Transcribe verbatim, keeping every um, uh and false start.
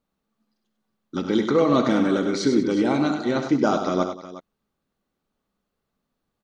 La telecronaca nella versione italiana è affidata alla